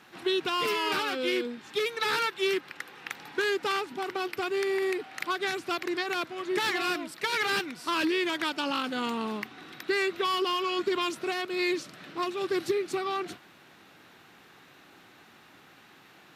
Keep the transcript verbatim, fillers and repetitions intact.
Vital! Quin gran equip! Quin gran equip! Vitals per mantenir aquesta primera posició. Que grans, que grans! A Lliga Catalana. Quin gol a l'últim extremis, els últims cinc segons.